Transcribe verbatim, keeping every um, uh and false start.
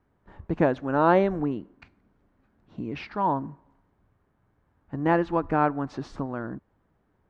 Because when I am weak, He is strong. And that is what God wants us to learn.